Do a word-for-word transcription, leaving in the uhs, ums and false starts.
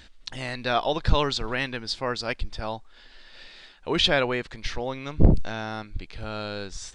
And uh, all the colors are random as far as I can tell. I wish I had a way of controlling them, um, because